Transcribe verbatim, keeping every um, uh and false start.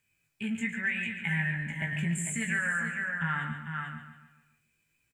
integrate and, and consider um, um,